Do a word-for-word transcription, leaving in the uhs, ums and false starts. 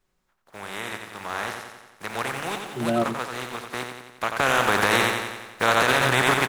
com ele e tudo mais. Demorei muito, muito pra fazer e gostei pra caramba. E daí eu até lembrei porque